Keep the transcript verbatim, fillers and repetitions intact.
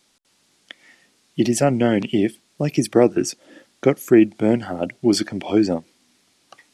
It is unknown if, like his brothers, Gottfried Bernhard was a composer.